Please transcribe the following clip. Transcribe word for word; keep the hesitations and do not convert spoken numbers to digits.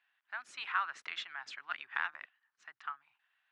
I don't see how the station master let you have it, said Tommy.